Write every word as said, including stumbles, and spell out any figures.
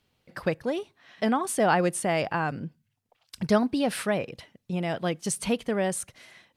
quickly. And also, I would say, um, don't be afraid. You know, like just take the risk.